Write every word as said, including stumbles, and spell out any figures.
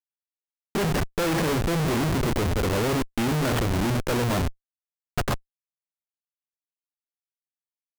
conservador y un nacionalista alemán.